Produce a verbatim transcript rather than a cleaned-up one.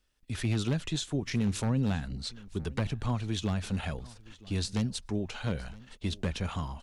If he has left his fortune in foreign lands, with the better part of his life and health, he has thence brought her, his better half.